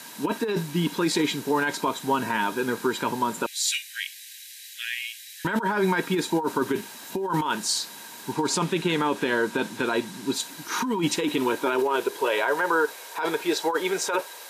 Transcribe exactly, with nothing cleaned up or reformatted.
What did the PlayStation four and Xbox One have in their first couple months that was so great? I remember having my P S four for a good four months before something came out there that, that I was truly taken with, that I wanted to play. I remember having the P S four even set up